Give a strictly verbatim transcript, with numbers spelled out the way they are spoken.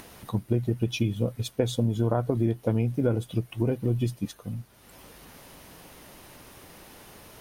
È completo e preciso e spesso misurato direttamente dalle strutture che lo gestiscono.